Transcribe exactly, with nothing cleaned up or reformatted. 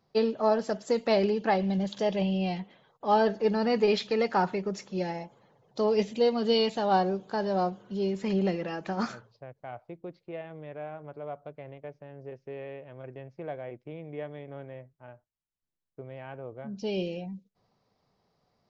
और सबसे पहली प्राइम मिनिस्टर रही हैं और इन्होंने देश के लिए काफी कुछ किया है। तो इसलिए मुझे ये सवाल का जवाब ये सही लग रहा था। अच्छा, काफी कुछ किया है। मेरा मतलब आपका कहने का सेंस जैसे इमरजेंसी लगाई थी इंडिया में इन्होंने, हाँ, तुम्हें याद होगा। जी।